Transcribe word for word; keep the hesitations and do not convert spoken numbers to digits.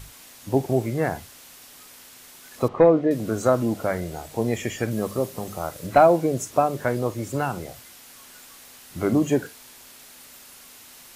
Bóg mówi nie. Ktokolwiek by zabił Kaina, poniesie siedmiokrotną karę. Dał więc Pan Kainowi znamię, by ludzie,